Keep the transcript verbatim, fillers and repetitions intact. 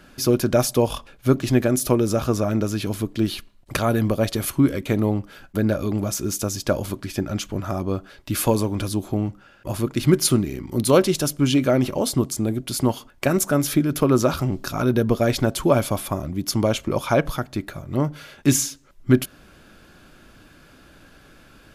sollte das doch wirklich eine ganz tolle Sache sein, dass ich auch wirklich gerade im Bereich der Früherkennung, wenn da irgendwas ist, dass ich da auch wirklich den Ansporn habe, die Vorsorgeuntersuchung auch wirklich mitzunehmen. Und sollte ich das Budget gar nicht ausnutzen, dann gibt es noch ganz, ganz viele tolle Sachen, gerade der Bereich Naturheilverfahren, wie zum Beispiel auch Heilpraktika, ne, ist mit